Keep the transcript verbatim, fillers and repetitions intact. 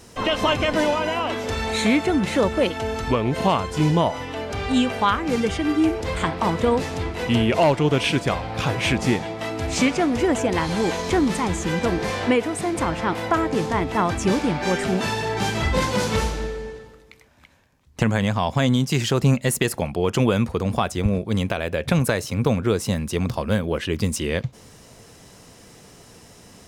Just like everyone else. 时政社会，文化经贸，以华人的声音谈澳洲，以澳洲的视角看世界。时政热线栏目正在行动，每周三早上八点半到九点播出。听众朋友您好，欢迎您继续收听 S B S 广播中文普通话节目为您带来的正在行动热线节目讨论，我是刘俊杰。